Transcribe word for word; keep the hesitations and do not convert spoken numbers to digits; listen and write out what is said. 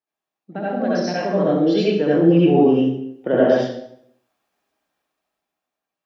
Va començar com a músic de boogie-woogie, però després